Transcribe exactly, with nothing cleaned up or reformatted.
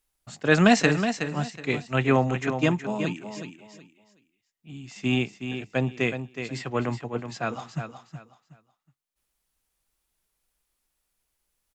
Unos tres meses meses, así que no llevo mucho tiempo y, este, y sí, de repente sí se vuelve un poco pesado.